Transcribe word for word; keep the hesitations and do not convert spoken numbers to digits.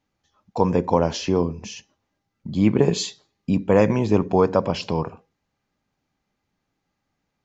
Condecoracions, llibres i premis del poeta pastor.